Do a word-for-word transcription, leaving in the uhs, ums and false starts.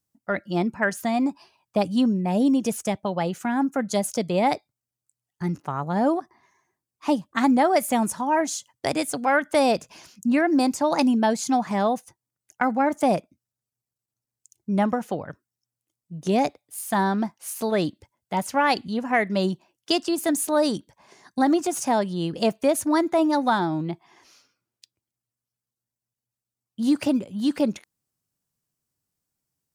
or in person that you may need to step away from for just a bit, unfollow. Hey, I know it sounds harsh, but it's worth it. Your mental and emotional health are worth it. Number four, get some sleep. That's right. You've heard me. Get you some sleep. Let me just tell you, if this one thing alone, you can, you can